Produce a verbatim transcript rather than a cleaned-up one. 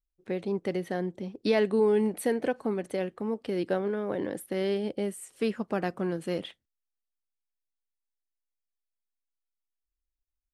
Súper interesante. ¿Y algún centro comercial como que diga uno, bueno, este es fijo para conocer?